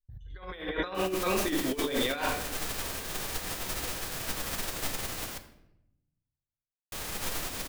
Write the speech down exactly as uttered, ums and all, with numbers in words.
ก็เมย์ต้องต้องซีฟู้ดอะไรอย่างเงี้ยป่ะ